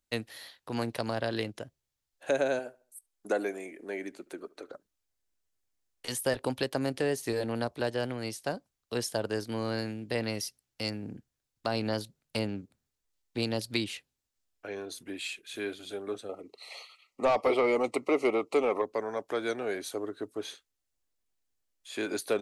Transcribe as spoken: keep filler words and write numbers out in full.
en, como en cámara lenta. Dale, ne- negrito, te toca. Estar completamente vestido en una playa nudista o estar desnudo en Venecia, en Vainas, en Venus Beach. Pines Beach, sí, eso es en Los Ángeles. No, pues obviamente prefiero tener ropa en una playa nudista porque pues si estar